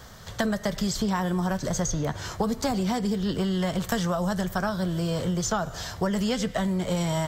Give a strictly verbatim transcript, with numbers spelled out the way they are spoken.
تم التركيز فيها على المهارات الأساسية، وبالتالي هذه الفجوة أو هذا الفراغ اللي اللي صار والذي يجب أن